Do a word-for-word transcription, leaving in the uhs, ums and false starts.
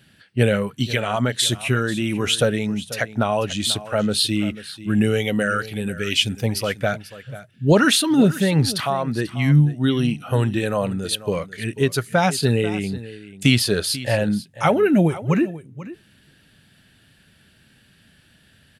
you know, economic security. We're studying technology supremacy, renewing American innovation, things like that. What are some of the things, Tom, that you really honed in on in this book? It's a fascinating thesis, and I want to know what, what did, what did